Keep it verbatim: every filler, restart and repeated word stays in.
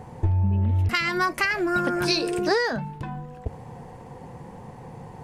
カモカモこっち。うん。